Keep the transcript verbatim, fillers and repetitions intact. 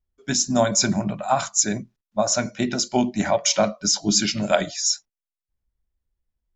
Bis neunzehnhundertachtzehn war Sankt Petersburg die Hauptstadt des Russischen Reichs.